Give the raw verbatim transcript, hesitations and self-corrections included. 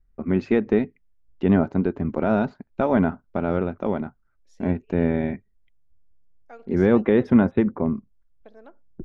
dos mil siete, tiene bastantes temporadas, está buena, para verla, está buena. Sí, y Este, aunque y sea veo que es una sitcom. ¿Perdona?